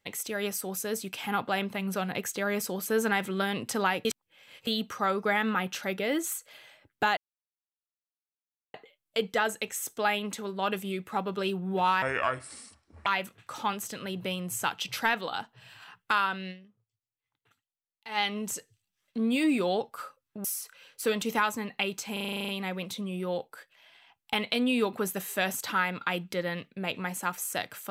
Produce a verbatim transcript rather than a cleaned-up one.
exterior sources. You cannot blame things on exterior sources, and I've learned to like deprogram my triggers, but it does explain to a lot of you probably why I, I... I've constantly been such a traveler. Um, and New York, so in two thousand eighteen, I went to New York, and in New York was the first time I didn't make myself sick for